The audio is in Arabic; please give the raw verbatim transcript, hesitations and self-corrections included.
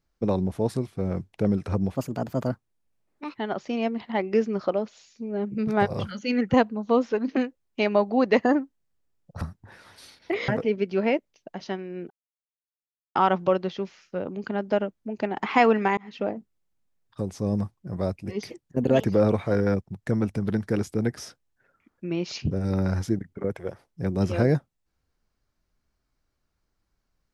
على المفاصل فبتعمل التهاب مفاصل بعد فترة. احنا ناقصين يا ابني، احنا حجزنا خلاص ما- مش اه. ناقصين التهاب مفاصل هي موجودة. بعت لي فيديوهات عشان اعرف برضه اشوف ممكن اتدرب، ممكن احاول معاها شوية. خلصانة ماشي. ابعتلك. أنا دلوقتي بقى ماشي. هروح اكمل تمرين كاليستانكس. ماشي. فهسيبك دلوقتي بقى، يلا عايز يلا. حاجة؟